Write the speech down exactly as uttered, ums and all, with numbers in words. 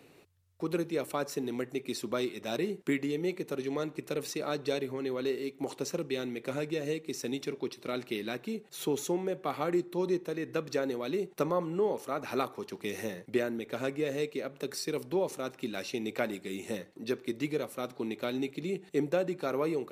कुदरती आफात से निमटने की सूबाई इदारे पी डी एम ए के तर्जुमान की तरफ से आज जारी होने वाले एक मुख्तसर बयान में कहा गया है कि शनिचर को चित्राल के इलाके सोसोम में पहाड़ी तोदे तले दब जाने वाले तमाम नौ अफराद हलाक हो चुके हैं। बयान में कहा गया है कि अब तक सिर्फ दो अफराद की लाशें निकाली गई हैं, जबकि दीगर अफराद को निकालने के लिए इमदादी कार्रवाइयों